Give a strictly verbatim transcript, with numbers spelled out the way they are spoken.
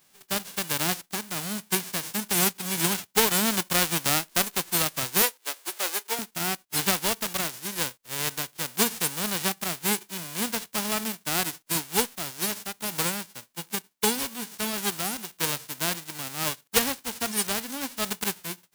Deputados federais, cada um tem sessenta e oito milhões por ano para ajudar. Sabe o que eu fui lá fazer? Já fui fazer contato. Eu já volto a Brasília é, daqui a duas semanas já para ver emendas parlamentares. Eu vou fazer essa cobrança, porque todos são ajudados pela cidade de Manaus. E a responsabilidade não é só do prefeito.